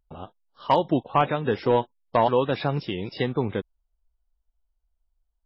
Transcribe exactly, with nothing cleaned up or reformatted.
了。毫不夸张地说，保罗的伤情牵动着